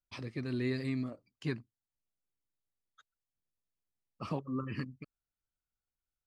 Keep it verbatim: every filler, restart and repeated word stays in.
واحدة كده اللي هي ايه ما كده. اه والله.